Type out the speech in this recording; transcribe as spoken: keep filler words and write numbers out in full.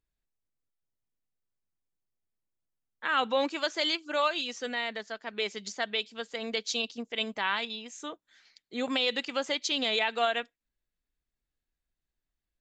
Ah, o bom é que você livrou isso, né, da sua cabeça, de saber que você ainda tinha que enfrentar isso e o medo que você tinha. E agora,